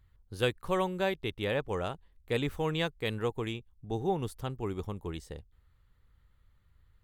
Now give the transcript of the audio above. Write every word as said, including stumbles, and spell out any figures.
যক্ষৰঙ্গাই তেতিয়াৰে পৰা কেলিফৰ্ণিয়াক কেন্দ্ৰ কৰি বহু অনুষ্ঠান পৰিৱেশন কৰিছে।